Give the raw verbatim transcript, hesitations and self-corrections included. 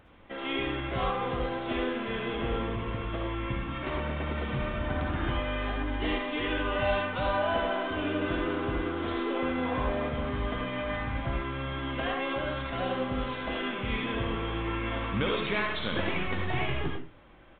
Millie Jackson.